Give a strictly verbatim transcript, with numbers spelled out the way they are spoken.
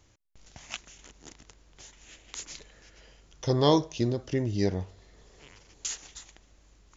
канал кинопремьера